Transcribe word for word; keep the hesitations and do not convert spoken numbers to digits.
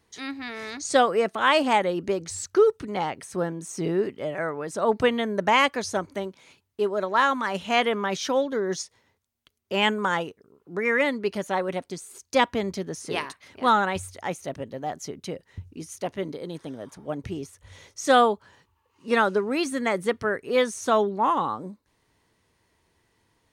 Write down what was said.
Mm-hmm. So if I had a big scoop neck swimsuit or was open in the back or something, it would allow my head and my shoulders and my rear end, because I would have to step into the suit. Yeah, yeah. Well, and I, I step into that suit too. You step into anything that's one piece. So, you know, the reason that zipper is so long